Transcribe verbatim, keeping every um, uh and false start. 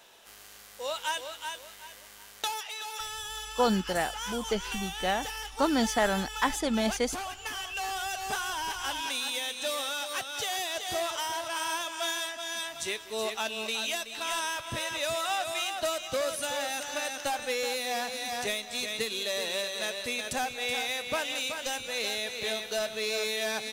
contra Buteflika comenzaron hace meses